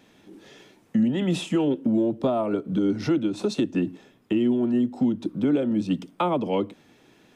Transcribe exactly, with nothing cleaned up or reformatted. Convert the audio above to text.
Une émission où on parle de jeux de société et où on écoute de la musique hard rock.